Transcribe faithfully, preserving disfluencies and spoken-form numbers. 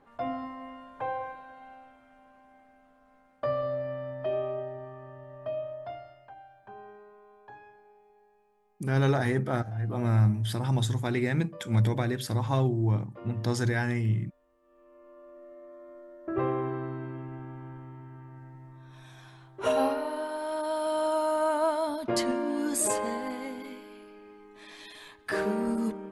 لا لا لا، هيبقى هيبقى ما- بصراحة مصروف عليه جامد ومتعوب عليه بصراحة، ومنتظر يعني. Hard to say. Could